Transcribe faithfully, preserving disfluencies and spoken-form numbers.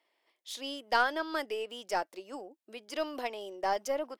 ಶ್ರೀ ದಾನಮ್ಮ ದೇವಿ ಜಾತ್ರೆಯು ವಿಜೃಂಭಣೆಯಿಂದ ಜರುಗುತ್ತದೆ.